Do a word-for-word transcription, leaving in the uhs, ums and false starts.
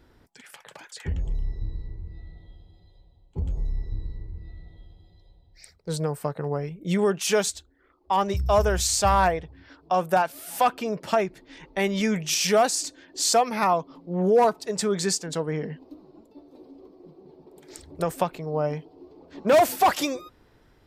Three fucking bots here. There's no fucking way. You were just on the other side of that fucking pipe and you just somehow warped into existence over here. No fucking way. No fucking...